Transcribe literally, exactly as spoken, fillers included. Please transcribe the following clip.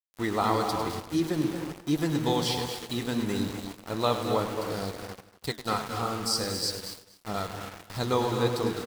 We allow it to be. Even, even the bullshit, even the, I love what uh, Thich Nhat Hanh says, uh, hello little